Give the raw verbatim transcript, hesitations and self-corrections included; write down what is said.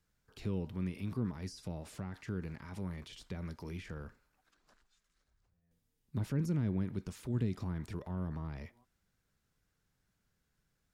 killed when the Ingram Icefall fractured and avalanched down the glacier. My friends and I went with the four-day climb through R M I.